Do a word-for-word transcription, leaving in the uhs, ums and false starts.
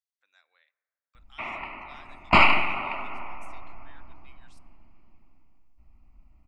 in that way. But I'm glad that he